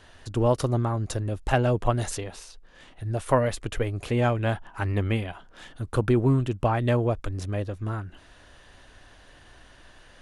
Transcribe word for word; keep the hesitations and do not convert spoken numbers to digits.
dwelt on the mountain of Peloponnesus, in the forest between Cleona and Nemea, and could be wounded by no weapons made of man.